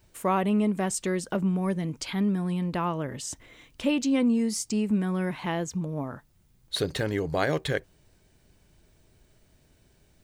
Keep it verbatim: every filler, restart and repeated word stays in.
frauding investors of more than ten million dollars. K G N U's Steve Miller has more. Centennial Biotech